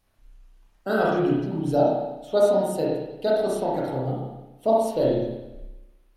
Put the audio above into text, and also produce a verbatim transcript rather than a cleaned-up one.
un rue de Poulouza, soixante-sept, quatre cent quatre-vingts, Forstfeld